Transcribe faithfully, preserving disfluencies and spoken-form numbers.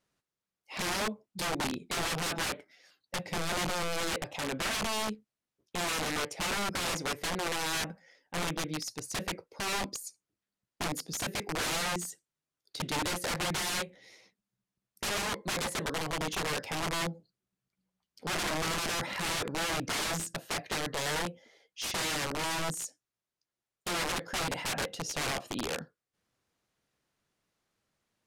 How do we? And we'll have like a community accountability, and I'm going to tell you guys within the lab, I'm going to give you specific prompts and specific ways to do this every day. And like I said, we're going to hold each other accountable. We're going to monitor how it really does affect our day, share our wins, and we're going to create a habit to start off the year.